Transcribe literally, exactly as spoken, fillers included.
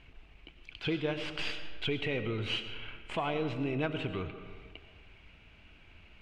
Three desks, three tables, files and the inevitable.